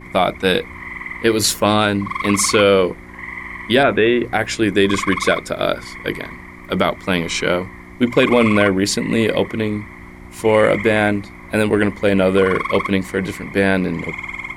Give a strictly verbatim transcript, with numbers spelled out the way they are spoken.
thought that it was fun. And so, yeah, they actually, they just reached out to us again about playing a show. We played one there recently, opening for a band, and then we're going to play another opening for a different band in